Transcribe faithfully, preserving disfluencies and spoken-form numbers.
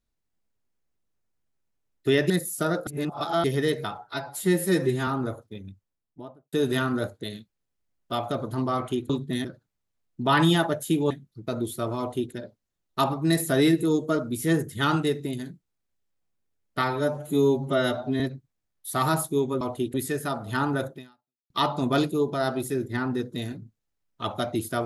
तो यदि सड़क चेहरे का अच्छे से ध्यान रखते हैं, बहुत अच्छे से ध्यान रखते हैं, तो आपका प्रथम भाव ठीक होते हैं। बाणी आप अच्छी बोल, आपका दूसरा भाव ठीक है। आप अपने शरीर के ऊपर विशेष ध्यान देते हैं, ताकत के ऊपर, अपने साहस के ऊपर ठीक विशेष आप ध्यान रखते हैं, आत्मबल के ऊपर आप विशेष ध्यान देते हैं, आपका तीसरा